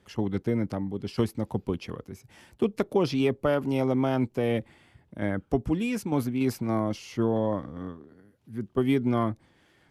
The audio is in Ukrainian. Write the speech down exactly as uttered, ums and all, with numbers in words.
якщо у дитини там буде щось накопичуватися. Тут також є певні елементи популізму, звісно, що, відповідно,